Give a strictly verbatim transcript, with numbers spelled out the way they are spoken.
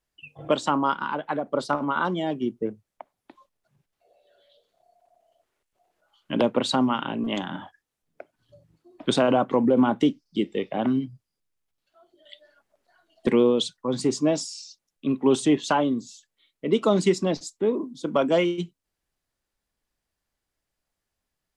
persamaan, ada persamaannya gitu. Ada persamaannya. Terus ada problematik gitu kan. Terus consciousness, inclusive science. Jadi consciousness itu sebagai